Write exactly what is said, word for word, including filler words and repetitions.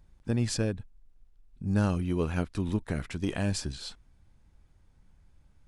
Then he said, "Now you will have to look after the asses."